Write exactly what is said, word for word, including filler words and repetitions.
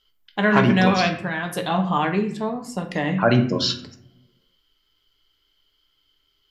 I don't even know how I Jarritos. pronounce it. El Jarritos. Okay. Jarritos.